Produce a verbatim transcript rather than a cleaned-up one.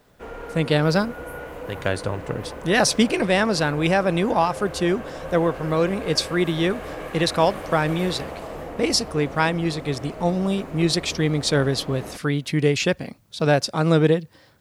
Think Amazon? Think guys don't first. Yeah, speaking of Amazon, we have a new offer too that we're promoting. It's free to you. It is called Prime Music. Basically, Prime Music is the only music streaming service with free two-day shipping. So that's unlimited,